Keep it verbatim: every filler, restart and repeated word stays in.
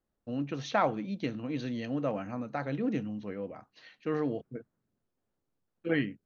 从就是下午的一点钟一直延误到晚上的大概六点钟左右吧。就是我会对